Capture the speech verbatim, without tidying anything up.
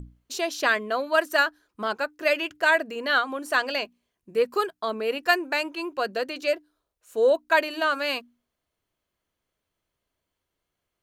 एकुणशे श्याण्णव वर्सा म्हाका क्रेडिट कार्ड दिना म्हूण सांगलें देखून अमेरिकन बँकिंग पद्दतीचेर फोग काडिल्लो हांवें.